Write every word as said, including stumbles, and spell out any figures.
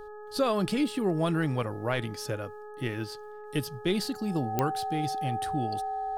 So in case you were wondering what a writing setup is, it's basically the workspace and tools